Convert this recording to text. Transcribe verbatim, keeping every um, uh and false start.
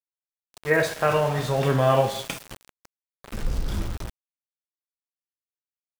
gas pedal on these older models.